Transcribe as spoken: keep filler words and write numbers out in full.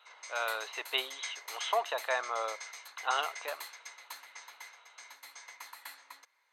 euh, ces pays, on sent qu'il y a quand même euh, un...